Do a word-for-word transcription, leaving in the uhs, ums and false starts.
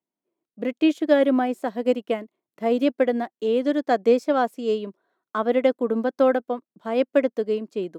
ബ്രിട്ടീഷുകാരുമായി സഹകരിക്കാൻ ധൈര്യപ്പെടുന്ന ഏതൊരു തദ്ദേശവാസിയെയും അവരുടെ കുടുംബത്തോടൊപ്പം ഭയപ്പെടുത്തുകയും ചെയ്തു.